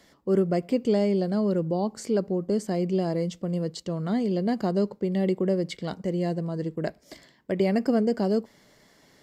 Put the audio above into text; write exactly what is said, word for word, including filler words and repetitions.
ஒரு பக்கெட்டில் இல்லைனா ஒரு பாக்ஸில் போட்டு சைடில் அரேஞ்ச் பண்ணி வச்சிட்டோன்னா, இல்லைனா கதவுக்கு பின்னாடி கூட வச்சுக்கலாம் தெரியாத மாதிரி கூட. பட் எனக்கு வந்து கதவு